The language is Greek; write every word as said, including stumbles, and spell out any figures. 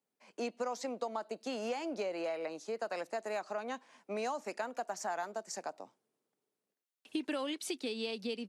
Οι προσυμπτωματικοί, οι έγκαιροι έλεγχοι τα τελευταία τρία χρόνια μειώθηκαν κατά σαράντα τοις εκατό. Η πρόληψη και η έγκαιρη